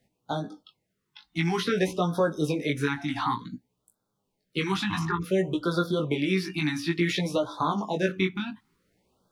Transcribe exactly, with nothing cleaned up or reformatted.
And emotional discomfort isn't exactly harm. Emotional discomfort because of your beliefs in institutions that harm other people